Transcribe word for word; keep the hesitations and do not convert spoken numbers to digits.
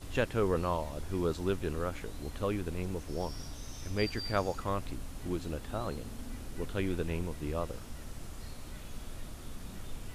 Chateau Renaud, who has lived in Russia, will tell you the name of one, and Major Cavalcanti, who is an Italian, will tell you the name of the other.